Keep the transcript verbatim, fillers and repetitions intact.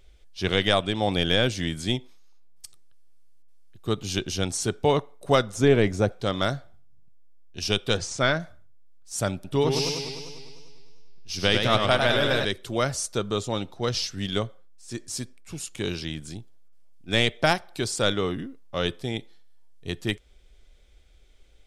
J'ai regardé mon élève, je lui ai dit « Écoute, je, je ne sais pas quoi te dire exactement. Je te sens, ça me touche. Je vais être en parallèle avec toi. Si tu as besoin de quoi, je suis là. » C'est, c'est tout ce que j'ai dit. L'impact que ça a eu a été... été